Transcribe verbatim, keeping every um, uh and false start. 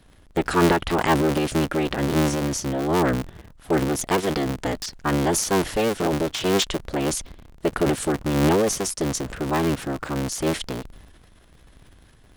The conduct, however, gave me great uneasiness and alarm, for it was evident that, unless some favorable change took place, they could afford me no assistance in providing for a common safety.